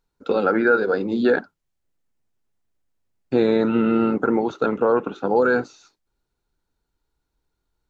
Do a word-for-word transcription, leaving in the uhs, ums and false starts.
toda la vida de vainilla. Em, pero me gusta también probar otros sabores.